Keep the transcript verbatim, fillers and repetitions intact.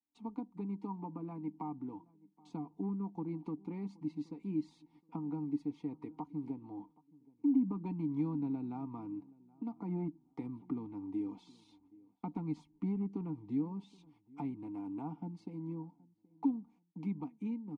Sapagkat ganito ang babala ni Pablo sa First Corinto three, sixteen hanggang seventeen. Pakinggan mo. Hindi ba ganinyo nalalaman na kayo'y templo ng Diyos at ang Espiritu ng Diyos ay nananahan sa inyo? Kung gibain ng